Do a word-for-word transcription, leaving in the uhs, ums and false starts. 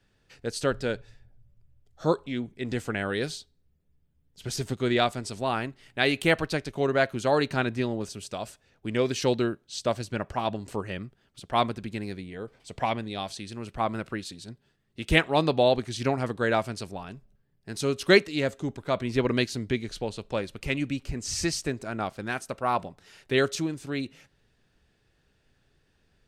that start to hurt you in different areas, specifically the offensive line. Now, you can't protect a quarterback who's already kind of dealing with some stuff. We know the shoulder stuff has been a problem for him. It was a problem at the beginning of the year. It was a problem in the offseason. It was a problem in the preseason. You can't run the ball because you don't have a great offensive line. And so it's great that you have Cooper Kupp and he's able to make some big explosive plays. But can you be consistent enough? And that's the problem. They are two and three.